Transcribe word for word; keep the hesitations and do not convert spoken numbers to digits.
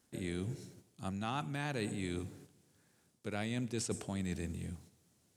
you. I'm not mad at you, but I am disappointed in you.